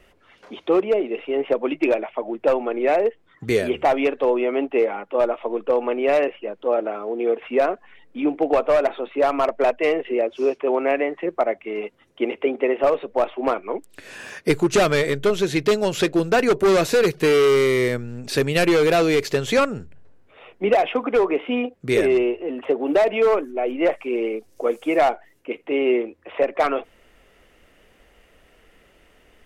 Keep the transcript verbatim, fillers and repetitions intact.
Historia y de Ciencia Política de la Facultad de Humanidades. Bien. Y está abierto obviamente a toda la Facultad de Humanidades y a toda la universidad y un poco a toda la sociedad marplatense y al sudeste bonaerense para que quien esté interesado se pueda sumar, ¿no? Escúchame, entonces si tengo un secundario, ¿puedo hacer este seminario de grado y extensión? Mira, yo creo que sí. Bien. Eh, el secundario, la idea es que cualquiera que esté cercano